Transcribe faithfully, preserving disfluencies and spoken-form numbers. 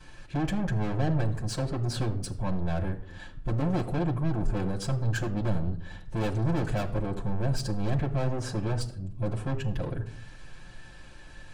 He returned to her home and consulted the servants upon the matter, but though they quite agreed with her that something should be done, they had little capital to invest in the enterprises suggested by the fortune-teller.